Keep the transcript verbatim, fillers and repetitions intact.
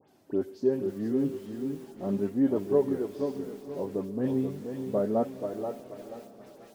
to exchange views and review the progress of the many bilateral